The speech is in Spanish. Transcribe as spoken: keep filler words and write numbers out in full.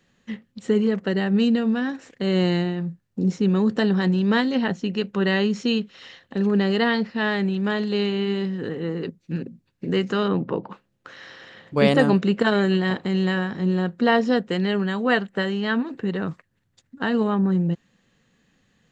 Sería para mí nomás. Eh, y sí, me gustan los animales, así que por ahí sí, alguna granja, animales, eh, mm, de todo un poco. Está Bueno, complicado en la, en la, en la playa tener una huerta, digamos, pero algo vamos a inventar.